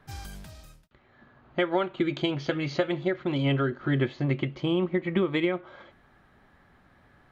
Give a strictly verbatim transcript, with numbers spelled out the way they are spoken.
Hey everyone, Q B King seventy-seven here from the Android Creative Syndicate team, here to do a video